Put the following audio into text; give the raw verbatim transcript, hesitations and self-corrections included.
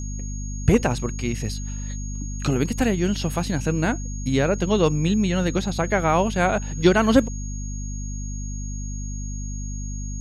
petas porque dices, con lo bien que estaría yo en el sofá sin hacer nada y ahora tengo dos mil millones de cosas, se ha cagado, o sea, yo ahora no sé...